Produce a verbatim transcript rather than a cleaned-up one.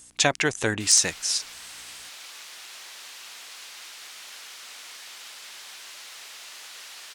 Chapter thirty-six.